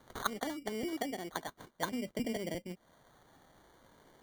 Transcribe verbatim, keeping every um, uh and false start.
Laden des